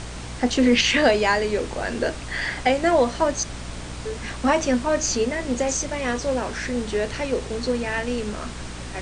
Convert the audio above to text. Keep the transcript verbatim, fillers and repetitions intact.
它确实是和压力有关的。哎，那我好奇，我还挺好奇，那你在西班牙做老师，你觉得他有工作压力吗？